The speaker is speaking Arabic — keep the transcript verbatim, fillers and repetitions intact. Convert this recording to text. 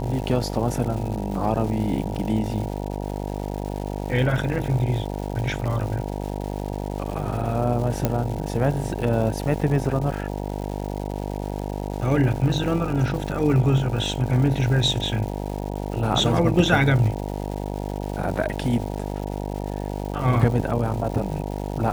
ليك يا اسطى مثلا عربي انجليزي؟ إيه لا، خلينا في الإنجليزي، ماليش في العربي يعني. آه مثلا سمعت آه سمعت ميز رانر. هقول لك ميز رانر، أنا شفت أول جزء بس ما كملتش باقي السلسلة، لا بس هو أول لازم جزء تكمل. عجبني. آه ده اكيد، هو اه. جامد قوي عامه. لا